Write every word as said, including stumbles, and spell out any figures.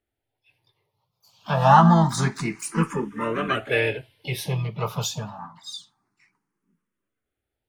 Hi ha molts equips de futbol amateur i semiprofessionals.